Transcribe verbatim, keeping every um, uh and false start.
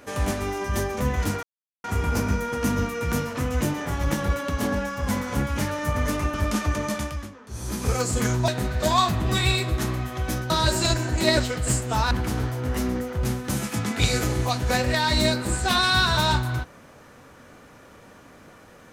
Разрывать тонны, лазер режет сталь. Мир покоряется.